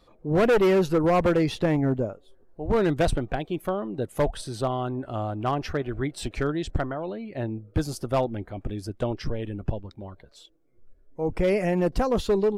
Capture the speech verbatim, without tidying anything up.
what it is that Robert A. Stanger does. Well, we're an investment banking firm that focuses on uh, non-traded REIT securities primarily and business development companies that don't trade in the public markets. Okay, and uh, tell us a little